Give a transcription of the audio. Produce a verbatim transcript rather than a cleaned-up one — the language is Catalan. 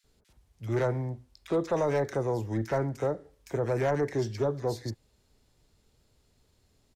Durant tota la dècada dels vuitanta treballà en aquest joc del sistema.